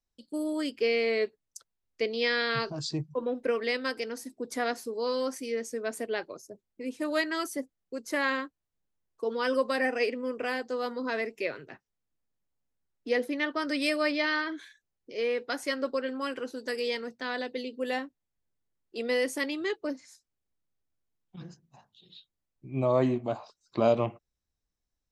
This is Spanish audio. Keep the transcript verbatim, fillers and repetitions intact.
I Q y que tenía Ah, sí. como un problema que no se escuchaba su voz y de eso iba a ser la cosa. Y dije, bueno, se escucha como algo para reírme un rato, vamos a ver qué onda. Y al final cuando llego allá, eh, paseando por el mall, resulta que ya no estaba la película y me desanimé, pues No, y bah, claro.